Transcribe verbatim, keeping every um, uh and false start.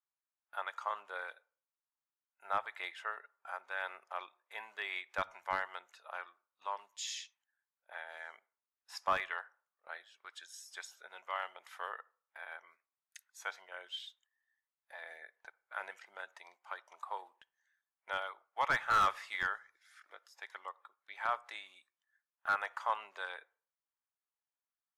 Anaconda Navigator, and then I'll in the that environment I'll launch um, Spider, right, which is just an environment for um, setting out uh, the, and implementing Python code. Now, what I have here, if, let's take a look. We have the Anaconda